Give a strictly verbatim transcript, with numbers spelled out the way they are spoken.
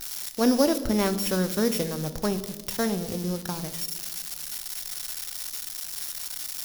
One would have pronounced her a virgin on the point of turning into a goddess.